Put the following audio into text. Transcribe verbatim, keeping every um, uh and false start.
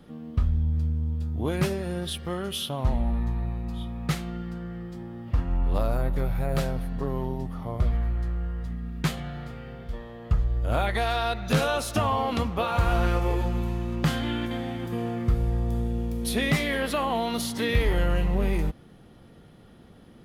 Whisper songs like a half-broke heart. I got dust on the Bible, tears on the steering wheel.